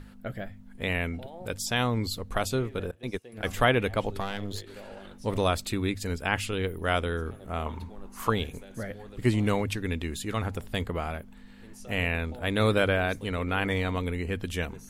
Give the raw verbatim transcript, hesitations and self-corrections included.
Okay. And that sounds oppressive, but I think it, I've tried it a couple times over the last two weeks, and it's actually rather um, freeing. Right. Because you know what you're going to do, so you don't have to think about it. And I know that at, you know, nine a.m. I'm going to hit the gym.